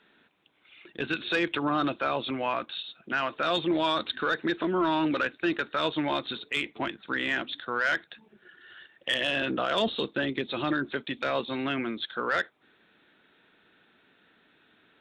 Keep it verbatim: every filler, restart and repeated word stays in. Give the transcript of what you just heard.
Is it safe to run one thousand watts? Now one thousand watts, correct me if I'm wrong, but I think one thousand watts is eight point three amps, correct? And I also think it's one hundred fifty thousand lumens, correct?